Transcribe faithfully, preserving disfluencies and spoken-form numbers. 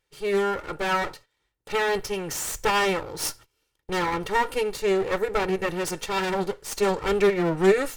here about parenting styles. Now, I'm talking to everybody that has a child still under your roof.